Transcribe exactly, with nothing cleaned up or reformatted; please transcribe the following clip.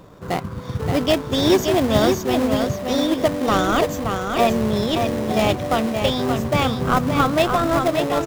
We get these minerals when we eat the plants and meat that contains them. अब हमें कहाँ से